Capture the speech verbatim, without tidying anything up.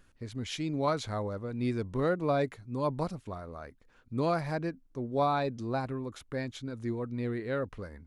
His machine was, however, neither bird-like nor butterfly-like, nor had it the wide lateral expansion of the ordinary airplane.